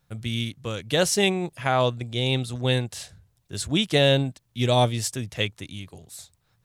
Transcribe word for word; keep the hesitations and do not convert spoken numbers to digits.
Be, but guessing how the games went this weekend, you'd obviously take the Eagles.